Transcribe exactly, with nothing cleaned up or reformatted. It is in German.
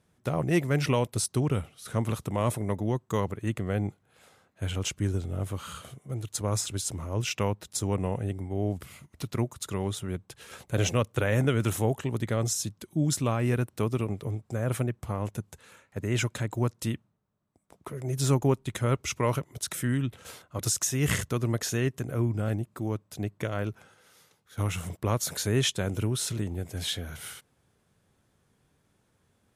Da, und irgendwann schlägt das durch. Das kann vielleicht am Anfang noch gut gehen, aber irgendwann hast du als Spieler dann einfach, wenn das Wasser bis zum Hals steht, dazu noch irgendwo der Druck zu gross wird. Dann hast du noch einen Trainer wie der Vogel, der die ganze Zeit ausleiert, oder? Und, und die Nerven nicht behaltet. Hat eh schon keine gute, nicht so gute Körpersprache, hat man das Gefühl. Auch das Gesicht, oder? Man sieht dann, oh nein, nicht gut, nicht geil. Du hast auf dem Platz und siehst, an der Aussenlinie, das ist ja,